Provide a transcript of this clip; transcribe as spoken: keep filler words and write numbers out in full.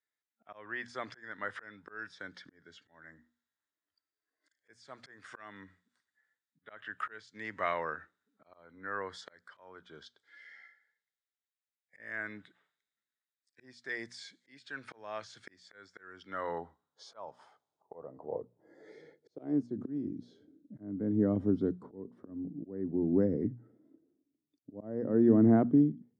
I'll read something that my friend Bird sent to me this morning. It's something from Doctor Chris Niebauer, a neuropsychologist. And he states, Eastern philosophy says there is no self, quote unquote. Science agrees. And then he offers a quote from Wei Wu Wei. Why are you unhappy?